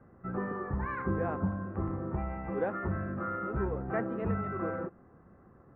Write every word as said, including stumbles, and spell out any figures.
Ya. Udah? Tunggu, kancing helmnya dulu.